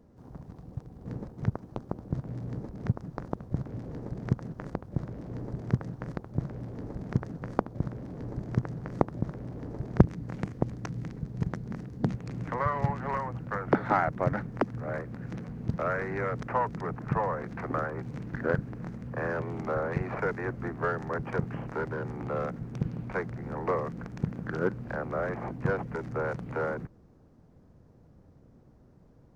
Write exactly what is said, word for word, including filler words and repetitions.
Hello, hello, Mister President. Hi, partner. Right. I uh, talked with Troy tonight. Good. And uh, he said he'd be very much interested in uh, taking a look. Good. And I suggested that uh,